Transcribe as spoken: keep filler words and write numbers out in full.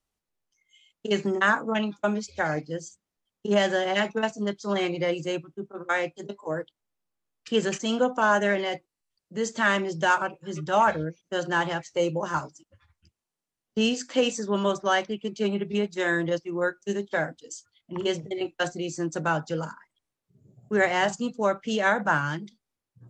He is not running from his charges. He has an address in Ypsilanti that he's able to provide to the court. He is a single father, and at this time, his daughter, his daughter does not have stable housing. These cases will most likely continue to be adjourned as we work through the charges, and he has been in custody since about July. We are asking for a P R bond.